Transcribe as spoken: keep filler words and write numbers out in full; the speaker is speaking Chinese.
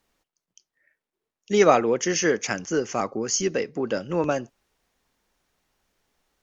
利瓦罗芝士产自法国西北部的诺曼底。